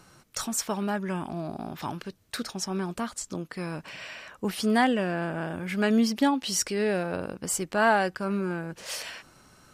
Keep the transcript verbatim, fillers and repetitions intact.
transformable en, enfin on peut tout transformer en tarte, donc euh, au final euh, je m'amuse bien puisque euh, c'est pas comme euh,